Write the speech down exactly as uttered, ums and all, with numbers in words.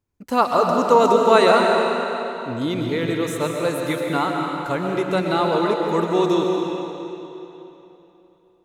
ಇಂಥ ಅದ್ಭುತವಾದ ಉಪಾಯ! ನೀನ್ ಹೇಳಿರೋ ಸರ್ಪ್ರೈಸ್ ಗಿಫ್ಟ್ನ ಖಂಡಿತ ನಾವ್ ಅವಳಿಗ್ ಕೊಡ್ಬೋದು.